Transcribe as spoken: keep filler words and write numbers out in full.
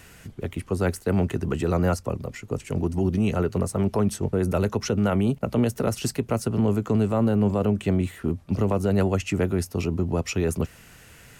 jakieś poza ekstremum, kiedy będzie lany asfalt na przykład w ciągu dwóch dni, ale to na samym końcu, to jest daleko przed nami. Natomiast teraz wszystkie prace będą wykonywane, no warunkiem ich prowadzenia właściwego jest to, żeby była przejezdność.